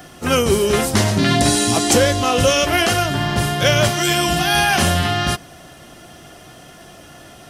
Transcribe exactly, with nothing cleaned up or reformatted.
blues. I take my loving everywhere.